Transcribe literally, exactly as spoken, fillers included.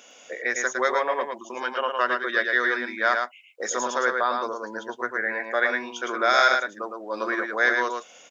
ese juego no me puso un momento nostálgico, ya que hoy en día eso no se ve tanto. Los niños prefieren estar en un celular, haciendo, jugando videojuegos,